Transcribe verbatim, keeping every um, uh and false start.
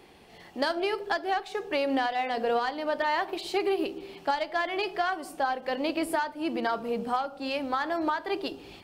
नवनियुक्त अध्यक्ष प्रेम नारायण अग्रवाल ने बताया कि शीघ्र ही कार्यकारिणी का विस्तार करने के साथ ही बिना भेदभाव किए मानव मात्र की